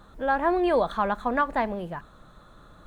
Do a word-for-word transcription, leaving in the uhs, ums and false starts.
แล้วถ้ามึงอยู่กับเขาแล้วเขานอกใจมึงอีกอะ